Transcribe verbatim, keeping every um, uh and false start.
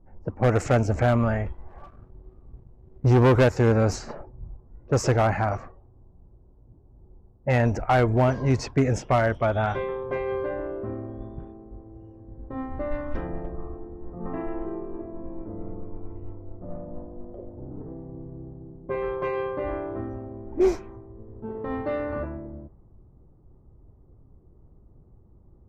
support of friends and family, you will get through this, just like I have. And I want you to be inspired by that.